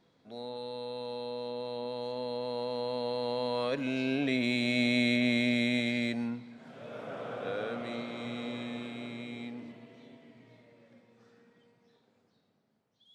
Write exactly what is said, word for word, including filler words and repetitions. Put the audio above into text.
ضالين آمين.